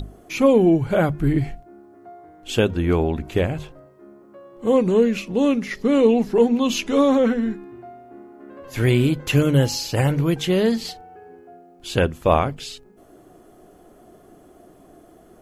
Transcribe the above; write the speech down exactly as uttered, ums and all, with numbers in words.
"So happy," said the old cat. "A nice lunch fell from the sky." "Three tuna sandwiches?" said Fox.